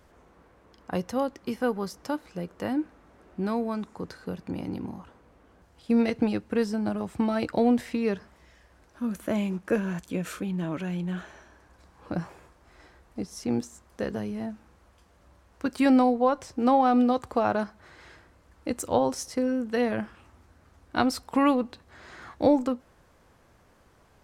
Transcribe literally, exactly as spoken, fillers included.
I thought if I was tough like them, no one could hurt me anymore. He made me a prisoner of my own fear. Oh, thank God you're free now, Raina. Well, it seems that I am. But you know what? No, I'm not, Clara. It's all still there. I'm screwed. All the